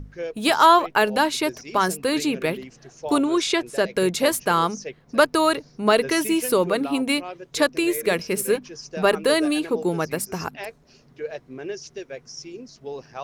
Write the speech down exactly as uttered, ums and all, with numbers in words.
یہِ آو ارداہ شتھ پانٛژتٲجی پٮ۪ٹھ کُنوُہ شتھ ستتٲجی ہَس تام بطور مرکزی صوبن ہٕنٛدِ چھتیس گڑھ حصہٕ برطانوی حکومتس تحت۔